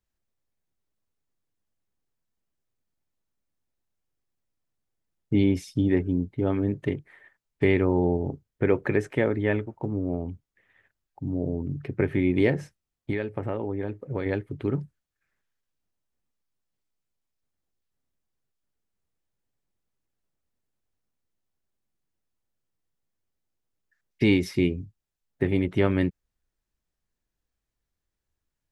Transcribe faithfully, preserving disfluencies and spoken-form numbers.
Sí, sí, definitivamente. Pero, pero ¿crees que habría algo como, como que preferirías ir al pasado o ir al, o ir al futuro? Sí, sí, definitivamente.